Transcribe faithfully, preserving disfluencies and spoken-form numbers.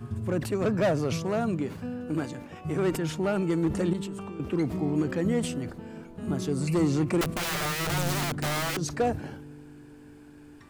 в противогаза шланги, значит, и в эти шланги металлическую трубку в наконечник, значит, здесь закрепляется,